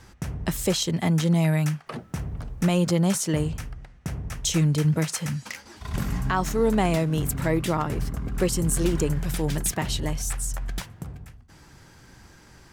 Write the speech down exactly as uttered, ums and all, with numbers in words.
Efficient engineering. Made in Italy. Tuned in Britain. Alfa Romeo meets ProDrive, Britain's leading performance specialists.